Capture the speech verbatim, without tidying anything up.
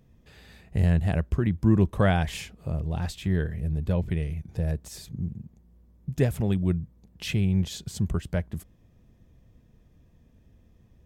and had a pretty brutal crash uh, last year in the Dauphiné that definitely would change some perspective.